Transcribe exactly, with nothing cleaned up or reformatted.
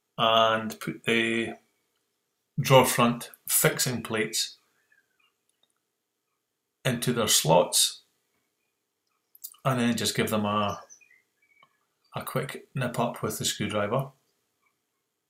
and put the drawer front fixing plates into their slots, and then just give them a, a quick nip up with the screwdriver.